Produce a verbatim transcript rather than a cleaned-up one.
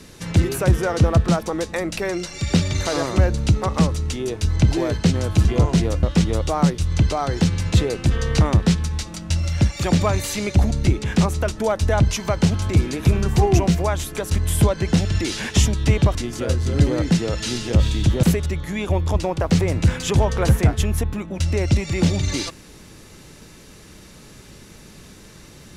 Midsizer est dans la place, ma mère Henken, Khaled Ahmed, un un. Yeah, quoi de neuf, yo, yo, yo. Paris, Paris, check, un. Viens par ici m'écouter, installe-toi à table, tu vas goûter. Les rimes, le faut que j'envoie jusqu'à ce que tu sois dégoûté. Shooté par tes yeah, yeah, yeah, yeah, yeah. Cette aiguille rentrant dans ta veine. Je rock la scène, tu ne sais plus où t'es, t'es dérouté.